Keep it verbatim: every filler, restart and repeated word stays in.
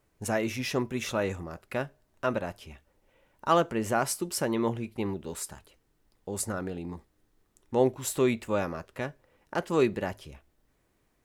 Za Ježišom prišla jeho matka a bratia, ale pre zástup sa nemohli k nemu dostať. Oznámili mu: vonku stojí tvoja matka a tvoji bratia.